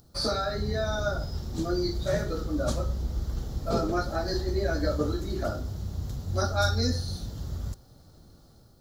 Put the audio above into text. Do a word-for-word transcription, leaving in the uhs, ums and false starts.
Saya saya berpendapat uh, Mas Anies ini agak berlebihan. Mas Anies